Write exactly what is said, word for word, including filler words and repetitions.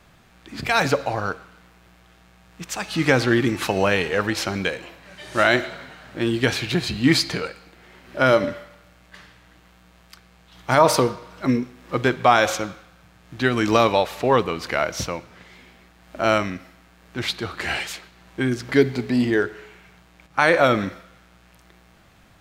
these guys are, it's like you guys are eating filet every Sunday, right? And you guys are just used to it. Um, I also am a bit biased. I dearly love all four of those guys, so um, they're still good. It is good to be here. I um,